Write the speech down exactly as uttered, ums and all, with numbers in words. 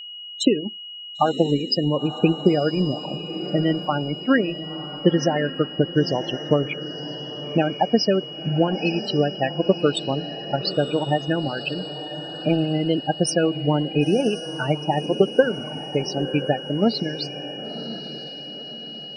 Two, our beliefs in what we think we already know. And then finally, three, the desire for quick results or closure. Now, in episode one eighty-two, I tackled the first one, our schedule has no margin. And in episode one eighty-eight, I tackled the third one, based on feedback from listeners,